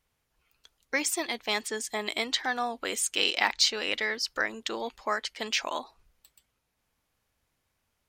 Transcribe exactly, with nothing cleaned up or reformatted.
Recent advances in internal wastegate actuators bring dual port control.